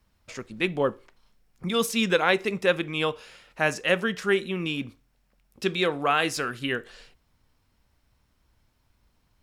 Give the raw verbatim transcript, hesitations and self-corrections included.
Rookie Big Board, you'll see that I think Devin Neal has every trait you need to be a riser here